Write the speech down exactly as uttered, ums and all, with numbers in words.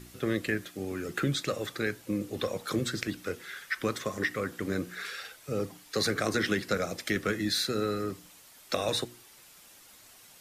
geht, wo ja Künstler auftreten oder auch grundsätzlich bei Sportveranstaltungen, das ein ganz ein schlechter Ratgeber ist, da so